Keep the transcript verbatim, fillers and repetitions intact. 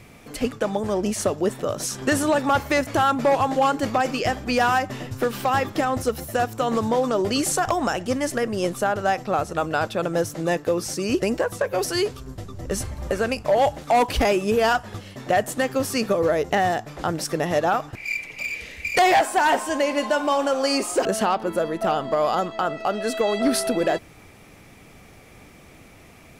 take the Mona Lisa with us. This is like my fifth time, bro. I'm wanted by the F B I for five counts of theft on the Mona Lisa. Oh my goodness, let me inside of that closet. I'm not trying to miss Neko C. Think that's Neko C? Is, is any? Oh, okay, yep. That's Neko Seiko, right? Uh, I'm just gonna head out. They assassinated the Mona Lisa. This happens every time, bro. I'm, I'm, I'm just growing used to it. I